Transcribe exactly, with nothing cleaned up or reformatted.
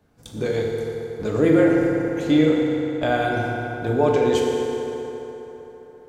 the, the river here, and the water is